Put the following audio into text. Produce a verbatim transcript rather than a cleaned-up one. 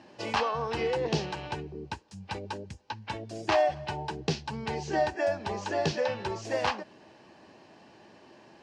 you want, yeah. Say, me say them, me say them, me say them.